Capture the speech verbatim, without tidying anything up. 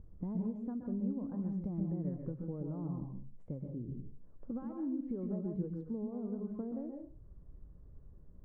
"That is something you will understand better before long," said he, "providing you feel ready to explore a little further."